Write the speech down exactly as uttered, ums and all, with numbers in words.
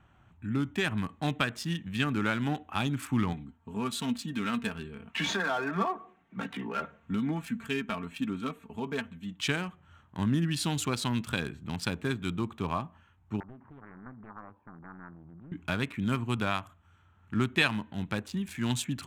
Le terme empathie vient de l'allemand Einfühlung, ressenti de l'intérieur. Tu sais l'allemand ? Bah tu vois. Le mot fut créé par le philosophe Robert Witscher en mille huit cent soixante-treize dans sa thèse de doctorat pour décrire le mode de relation d'un individu avec une œuvre d'art. Le terme empathie fut ensuite